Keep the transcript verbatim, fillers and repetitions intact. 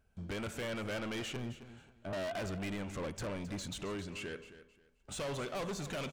been a fan of animation uh, as a medium for like telling decent stories and shit. So I was like, oh, this is kind of